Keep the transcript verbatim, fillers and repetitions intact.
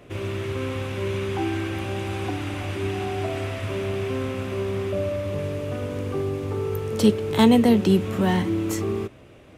Take another deep breath.